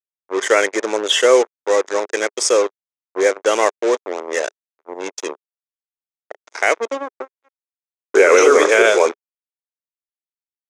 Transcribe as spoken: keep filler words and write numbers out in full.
We're trying to get him on the show for our drunken episode. We haven't done our fourth one yet. We need to. Have we done our fourth one? Yeah, we only done our fifth one.